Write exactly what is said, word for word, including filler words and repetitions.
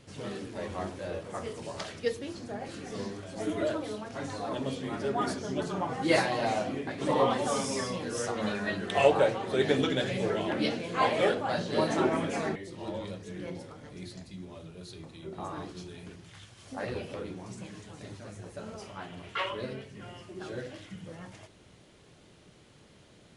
Your speech is alright. Yeah, yeah. I oh, okay. So they've been looking at you for a while. Yeah. Okay. One time. So what do you have to do? A C T wise or S A T? Um, I did a thirty-one. I said that's fine. Really? Sure?